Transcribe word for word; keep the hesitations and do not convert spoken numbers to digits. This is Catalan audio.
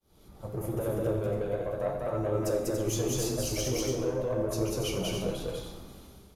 Aprofitem també per analitzar aquests docents associem sobretot amb les nostres mesures.